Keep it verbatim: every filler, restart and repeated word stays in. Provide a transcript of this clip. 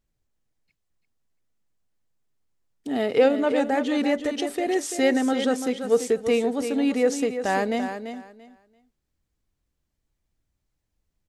É, eu, na verdade, eu iria até te oferecer, né? Mas eu já sei que você tem um, você não iria aceitar, né?